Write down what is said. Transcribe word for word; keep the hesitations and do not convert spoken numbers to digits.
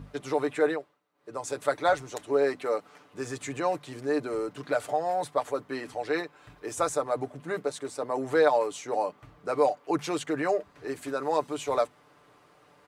J'ai toujours vécu à Lyon. Et dans cette fac-là, je me suis retrouvé avec euh, des étudiants qui venaient de toute la France, parfois de pays étrangers. Et ça, ça m'a beaucoup plu parce que ça m'a ouvert sur, euh, d'abord, autre chose que Lyon et finalement un peu sur la